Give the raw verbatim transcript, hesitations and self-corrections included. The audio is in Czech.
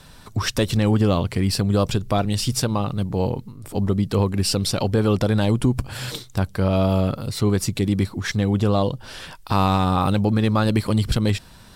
už teď neudělal, který jsem udělal před pár měsícema, nebo v období toho, kdy jsem se objevil tady na YouTube, tak uh, jsou věci, které bych už neudělal, a nebo minimálně bych o nich přemýšlel.